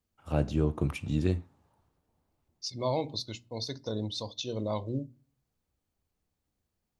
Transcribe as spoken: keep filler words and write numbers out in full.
Radio, comme tu disais. C'est marrant parce que je pensais que tu allais me sortir la roue.